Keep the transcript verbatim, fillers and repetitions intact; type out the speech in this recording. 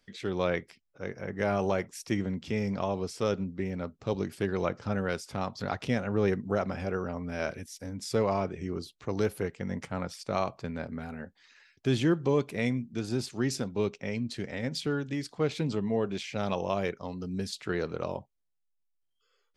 picture like a, a guy like Stephen King all of a sudden being a public figure like Hunter S. Thompson. I can't really wrap my head around that. It's and it's so odd that he was prolific and then kind of stopped in that manner. Does your book aim, does this recent book aim to answer these questions or more just shine a light on the mystery of it all?